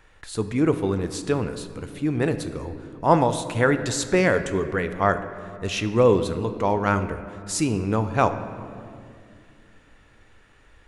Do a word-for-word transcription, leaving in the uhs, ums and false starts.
so beautiful in its stillness, but a few minutes ago almost carried despair to her brave heart as she rose and looked all round her, seeing no help.